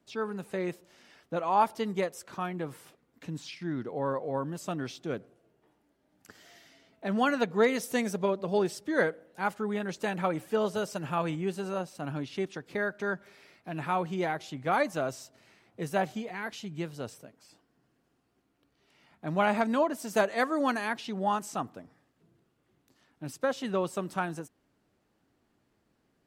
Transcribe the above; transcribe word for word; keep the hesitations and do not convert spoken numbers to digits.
serve in the faith that often gets kind of construed or, or misunderstood. And one of the greatest things about the Holy Spirit, after we understand how He fills us and how He uses us and how He shapes our character and how He actually guides us, is that He actually gives us things. And what I have noticed is that everyone actually wants something. And especially those sometimes that